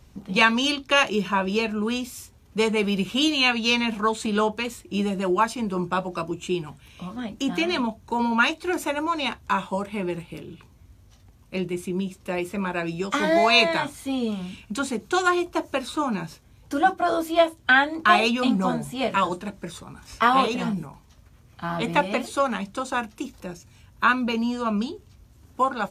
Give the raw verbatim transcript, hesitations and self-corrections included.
Yamilka y Javier Luis. Desde Virginia viene Rosy López y desde Washington Papo Capuchino. Oh my God. Y tenemos como maestro de ceremonia a Jorge Vergel, el decimista, ese maravilloso ah, poeta. Sí. Entonces, todas estas personas... ¿Tú los producías antes a ellos en no, conciertos? A otras personas. A, a otras. ellos no. A estas ver. personas, estos artistas, han venido a mí por la